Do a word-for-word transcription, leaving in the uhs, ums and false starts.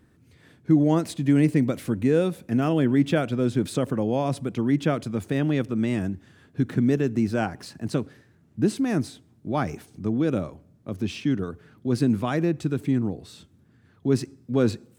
who wants to do anything but forgive, and not only reach out to those who have suffered a loss, but to reach out to the family of the man who committed these acts. And so this man's wife, the widow of the shooter, was invited to the funerals, was, was